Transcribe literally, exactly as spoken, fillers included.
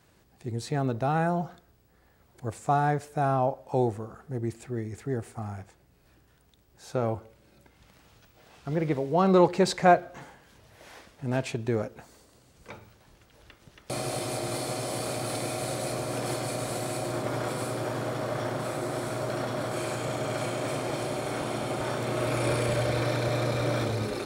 If you can see on the dial, we're five thou over, maybe three, three or five. So I'm going to give it one little kiss cut, and that should do it.